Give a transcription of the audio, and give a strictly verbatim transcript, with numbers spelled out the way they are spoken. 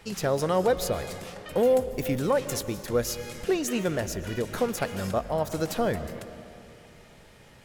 details on our website. Or, if you'd like to speak to us, please leave a message with your contact number after the tone.